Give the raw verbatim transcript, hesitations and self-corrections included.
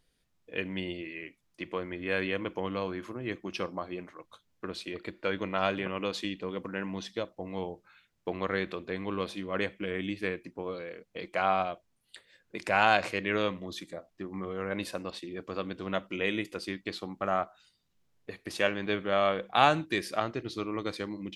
En mi, tipo, en mi día a día me pongo los audífonos y escucho más bien rock. Pero si es que estoy con alguien o algo así y tengo que poner música, pongo, pongo reggaetón. Tengo los, así varias playlists de tipo de, de cada, de cada género de música. Tipo, me voy organizando así. Después también tengo una playlist así que son para, especialmente para, antes, antes nosotros lo que hacíamos mucho